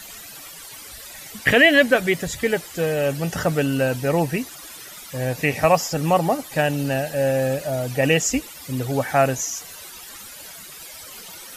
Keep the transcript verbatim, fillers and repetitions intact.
خلينا نبدأ بتشكيلة المنتخب البيروفي. في حراسة المرمى كان جاليسي اللي هو حارس